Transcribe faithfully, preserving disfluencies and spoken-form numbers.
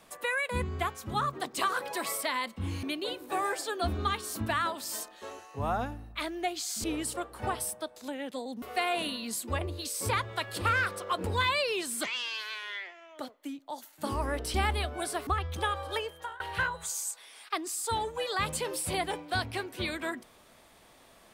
Spirited, that's what the doctor said. Mini version of my spouse. What? And they sees request that little phase when he set the cat ablaze. But the authority said it was a might not leave the house, and so we let him sit at the computer.